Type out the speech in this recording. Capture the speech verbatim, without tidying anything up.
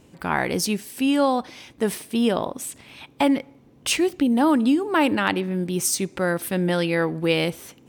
guard, as you feel the feels. And truth be known, you might not even be super familiar with